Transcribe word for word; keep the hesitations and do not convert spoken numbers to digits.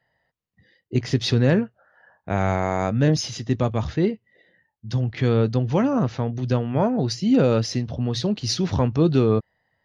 exceptionnel, euh, même si c'était pas parfait. Donc, euh, donc voilà. Enfin, au bout d'un moment aussi, euh, c'est une promotion qui souffre un peu de